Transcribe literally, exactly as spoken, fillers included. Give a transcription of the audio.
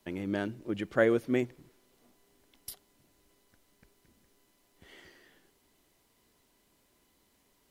Amen. Would you pray with me?